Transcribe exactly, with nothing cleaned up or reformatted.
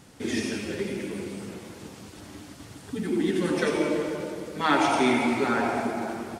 Isten pedig így van. Tudjuk, hogy itt van, csak másként látjuk.